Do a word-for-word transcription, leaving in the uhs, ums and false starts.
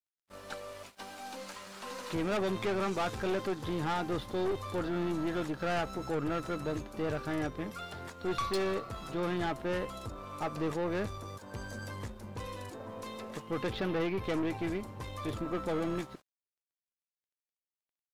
Camera बंद की अगर हम बात कर ले तो जी हाँ दोस्तों, ऊपर जो ये जो दिख रहा है आपको कॉर्नर पे बंद दे रखा है यहाँ पे, तो इससे जो है यहाँ पे आप देखोगे तो प्रोटेक्शन रहेगी कैमरे की भी, तो इसमें कोई प्रॉब्लम नहीं।